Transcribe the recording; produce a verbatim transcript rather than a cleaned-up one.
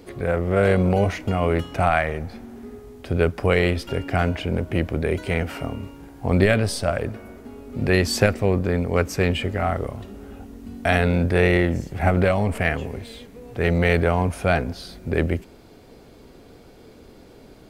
They are very emotionally tied to the place, the country, and the people they came from. On the other side, they settled in, let's say, in Chicago, and they have their own families. They made their own friends. They became